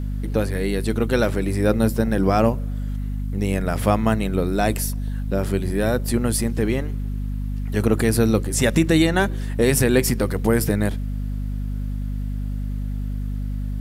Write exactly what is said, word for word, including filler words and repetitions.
hacia ellas. Yo creo que la felicidad no está en el varo, ni en la fama, ni en los likes. La felicidad, si uno se siente bien, yo creo que eso es lo que, si a ti te llena, es el éxito que puedes tener.